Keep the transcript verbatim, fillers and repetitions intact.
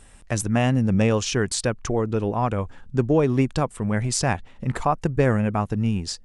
As the man in the mail shirt stepped toward little Otto, the boy leaped up from where he sat and caught the Baron about the knees.